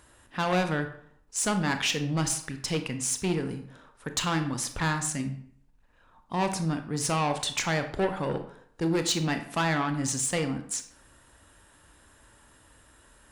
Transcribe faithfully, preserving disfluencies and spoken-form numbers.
However, some action must be taken speedily, for time was passing. Altamont resolved to try a porthole through which he might fire on his assailants.